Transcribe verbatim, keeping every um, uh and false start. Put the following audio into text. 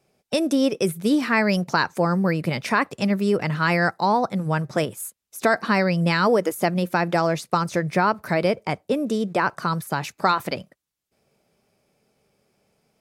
Indeed is the hiring platform where you can attract, interview, and hire all in one place. Start hiring now with a seventy-five dollars sponsored job credit at Indeed.com slash profiting.